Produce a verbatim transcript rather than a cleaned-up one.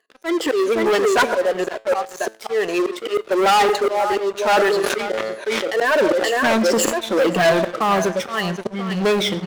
Centuries England suffered under that Protestant tyranny which gave the lie to all the old charters of freedom, and out of which France especially gathered a cause of triumph and indignation.